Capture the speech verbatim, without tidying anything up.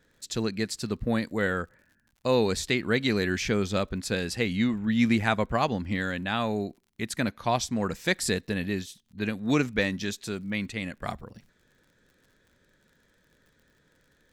till it gets to the point where, oh, a state regulator shows up and says, hey, you really have a problem here, and now it's going to cost more to fix it than it is than it would have been just to maintain it properly.